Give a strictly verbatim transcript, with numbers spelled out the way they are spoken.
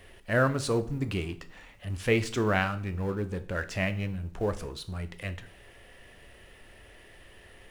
Aramis opened the gate and faced around in order that D'Artagnan and Porthos might enter.